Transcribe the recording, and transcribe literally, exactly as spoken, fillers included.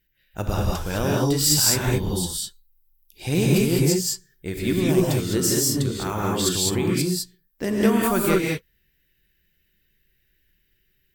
about twelve disciples. Hey kids, if you like to listen to our stories, then don't forget